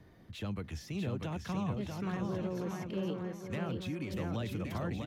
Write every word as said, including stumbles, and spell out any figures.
Chumba Casino dot com. It's my little escape. Now Judy's the life of the party.